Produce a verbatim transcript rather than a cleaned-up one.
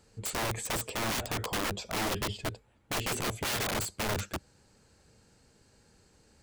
Zunächst das Kenyatta College eingerichtet, welches auf vier Ausbildungsspitzen